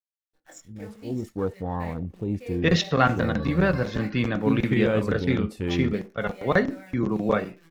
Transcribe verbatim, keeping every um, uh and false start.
It's always worthwhile and please do. És planta nativa d'Argentina, Bolívia, el Brasil, Xile, Paraguai i Uruguai.